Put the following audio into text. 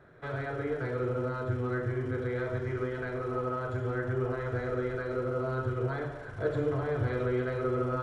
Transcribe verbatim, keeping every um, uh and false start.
Higher,